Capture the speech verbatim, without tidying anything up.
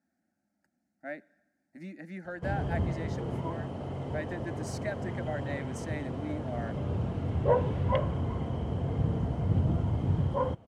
Right? Have you, have you heard that accusation before? Right? That, that the skeptic of our day would say that we are